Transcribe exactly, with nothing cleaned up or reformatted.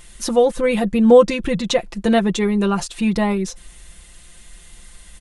So all three had been more deeply dejected than ever during the last few days.